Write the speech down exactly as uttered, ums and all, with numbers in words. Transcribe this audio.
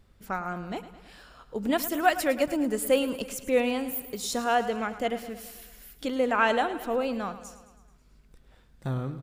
عامة، وبنفس الوقت you're getting the same experience. الشهادة معترفة في كل العالم، فوي not. تمام.